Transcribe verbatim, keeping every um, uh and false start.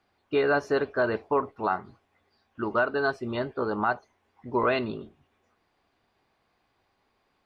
Queda cerca de Portland, lugar de nacimiento de Matt Groening.